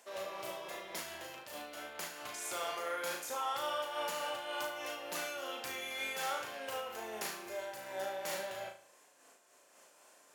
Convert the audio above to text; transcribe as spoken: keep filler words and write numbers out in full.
Summertime will be unloving there.